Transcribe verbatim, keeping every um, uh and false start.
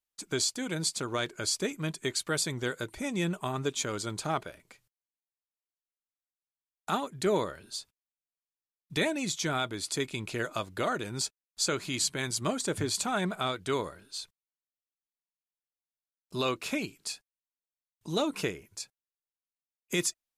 asked the students to write a statement expressing their opinion on the chosen topic. Outdoors. Danny's job is taking care of gardens, so he spends most of his time outdoors. Locate. Locate. It's